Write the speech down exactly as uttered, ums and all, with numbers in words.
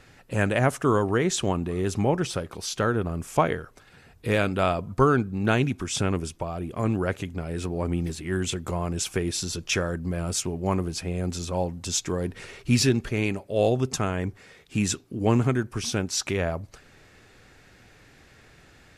And after a race one day, his motorcycle started on fire and uh, burned ninety percent of his body, unrecognizable. I mean, his ears are gone, his face is a charred mess, one of his hands is all destroyed. He's in pain all the time. He's one hundred percent scab.